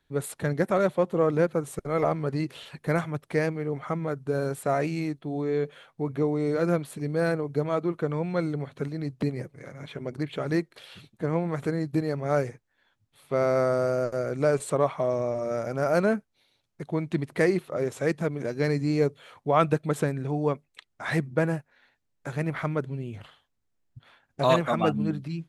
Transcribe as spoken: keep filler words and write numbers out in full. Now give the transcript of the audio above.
بس كان جات عليا فترة اللي هي بتاعت الثانوية العامة دي، كان أحمد كامل ومحمد آه، سعيد و... والج- وأدهم سليمان والجماعة دول كانوا هم اللي محتلين الدنيا، يعني عشان ما أكذبش عليك كانوا هم محتلين الدنيا معايا. فلا الصراحة أنا أنا كنت متكيف ساعتها من الأغاني ديت. وعندك مثلا اللي هو أحب أنا أغاني محمد منير. اه أغاني محمد منير طبعا. دي